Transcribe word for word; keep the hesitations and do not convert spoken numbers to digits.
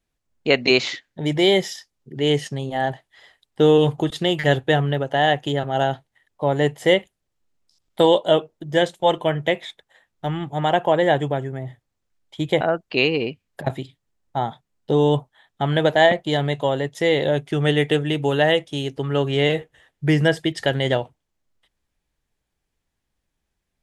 या देश? विदेश? विदेश नहीं यार। तो कुछ नहीं, घर पे हमने बताया कि हमारा कॉलेज से, तो जस्ट फॉर कॉन्टेक्स्ट, हम हमारा कॉलेज आजू बाजू में है, ठीक है, ओके। काफ़ी। हाँ। तो हमने बताया कि हमें कॉलेज से क्यूमुलेटिवली बोला है कि तुम लोग ये बिजनेस पिच करने जाओ।